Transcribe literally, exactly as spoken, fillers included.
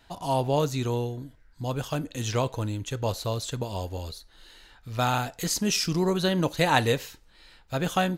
آوازی رو ما بخوایم اجرا کنیم، چه با ساز چه با آواز، و اسم شروع رو بذاریم نقطه الف و بخوایم